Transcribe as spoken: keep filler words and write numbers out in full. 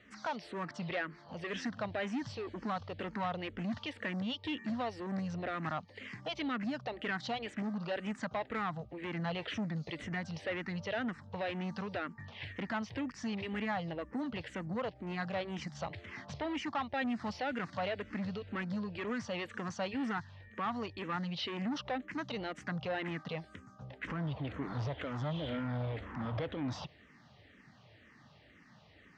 К концу октября завершит композицию укладка тротуарной плитки, скамейки и вазоны из мрамора. Этим объектом кировчане смогут гордиться по праву, уверен Олег Шубин, председатель Совета ветеранов войны и труда. Реконструкцией мемориального комплекса город не ограничится. С помощью компании «Фосагро» в порядок приведут могилу героя Советского Союза Павла Ивановича Илюшка на тринадцатом километре. Памятник заказан, э, готовность